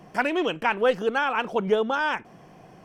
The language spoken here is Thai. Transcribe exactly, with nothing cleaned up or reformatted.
ครั้งนี้ไม่เหมือนกันเว้ยคือหน้าร้านคนเยอะมาก